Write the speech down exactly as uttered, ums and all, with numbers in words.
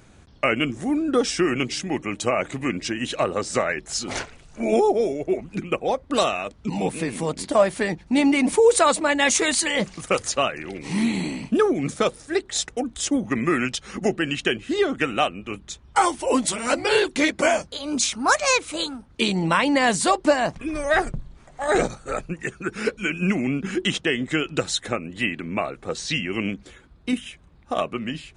Einen wunderschönen Schmuddeltag wünsche ich allerseits. Oh, hoppla. Muffelfurzteufel, nimm den Fuß aus meiner Schüssel. Verzeihung. Nun, verflixt und zugemüllt. Wo bin ich denn hier gelandet? Auf unserer Müllkippe. In Schmuddelfing. In meiner Suppe. Nun, ich denke, das kann jedem mal passieren. Ich habe mich